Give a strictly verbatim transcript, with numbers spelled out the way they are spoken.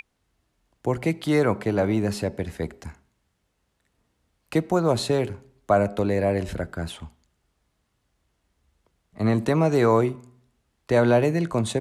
¿Por qué quiero que la vida sea perfecta? ¿Qué puedo hacer para tolerar el fracaso? En el tema de hoy, te hablaré del concepto